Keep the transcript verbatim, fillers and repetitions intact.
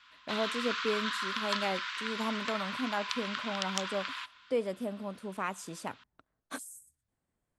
然后这些编织他应该就是他们都能看到天空，然后就对着天空突发奇想。